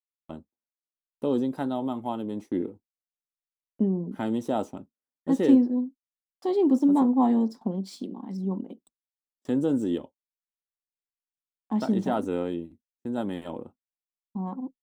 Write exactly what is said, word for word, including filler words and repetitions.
都已经看到漫画那边去了，嗯，还没下船。而且听说最近不是漫画又重启吗？还是又没？前阵子有，啊，一下子而已，现在没有了。哦、